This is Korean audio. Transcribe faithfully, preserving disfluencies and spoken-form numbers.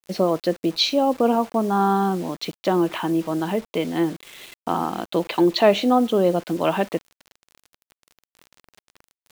그래서 어차피 취업을 하거나 뭐 직장을 다니거나 할 때는 아 또 경찰 신원조회 같은 걸 할 때